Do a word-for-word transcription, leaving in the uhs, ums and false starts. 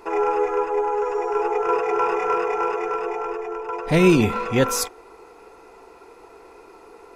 Hey, jetzt